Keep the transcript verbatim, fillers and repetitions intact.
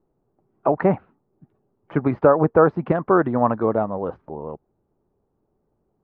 Okay. Should we start with Darcy Kemper, or do you want to go down the list a little?